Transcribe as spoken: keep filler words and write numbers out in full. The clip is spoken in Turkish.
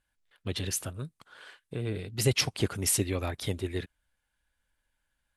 Macaristan'ın. E, bize çok yakın hissediyorlar kendileri.